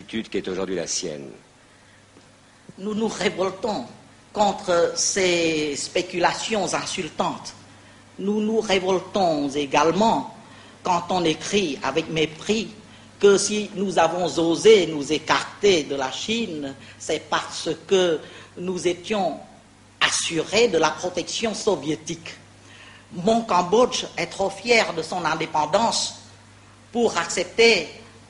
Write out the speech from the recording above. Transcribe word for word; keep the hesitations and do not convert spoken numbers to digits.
qui est aujourd'hui la sienne. Nous nous révoltons contre ces spéculations insultantes. Nous nous révoltons également quand on écrit avec mépris que si nous avons osé nous écarter de la Chine, c'est parce que nous étions assurés de la protection soviétique. Mon Cambodge est trop fier de son indépendance pour accepter